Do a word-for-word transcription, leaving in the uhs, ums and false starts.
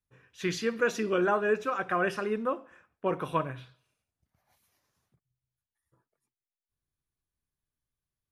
Si siempre sigo el lado derecho, acabaré saliendo por cojones.